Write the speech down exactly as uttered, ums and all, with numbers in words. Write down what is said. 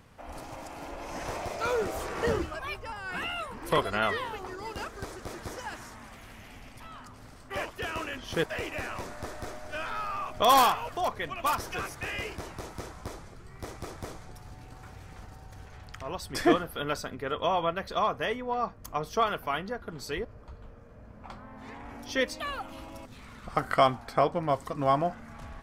Fucking hell. Get down and shit. Stay down. Oh, oh fucking bastards! I lost my gun if, unless I can get up. Oh, my next. Oh, there you are. I was trying to find you. I couldn't see it. Shit. I can't help him. I've got no ammo.